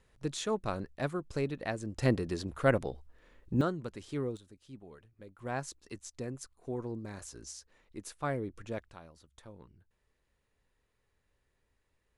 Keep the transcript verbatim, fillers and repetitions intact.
That Chopin ever played it as intended is incredible. None but the heroes of the keyboard may grasp its dense chordal masses, its fiery projectiles of tone.